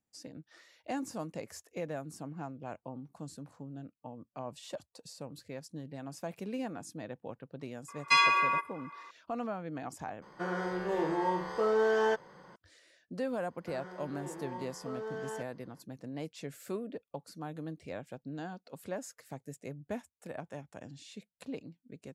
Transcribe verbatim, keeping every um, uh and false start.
En sån text är den som handlar om konsumtionen av, av kött som skrevs nyligen av Sverker Lena som är reporter på D N:s vetenskapsredaktion. Honom har vi med oss här. Du har rapporterat om en studie som är publicerad i något som heter Nature Food och som argumenterar för att nöt och fläsk faktiskt är bättre att äta än kyckling, vilket